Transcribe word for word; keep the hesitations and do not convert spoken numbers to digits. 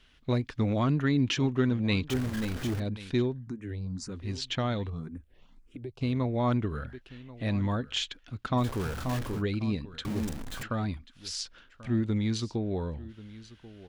like the wandering children of nature who had filled the dreams of his childhood. He became a wanderer and marched a conqueror, radiant with triumphs through the musical world.